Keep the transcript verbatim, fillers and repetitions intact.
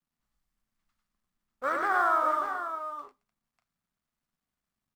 Oh no!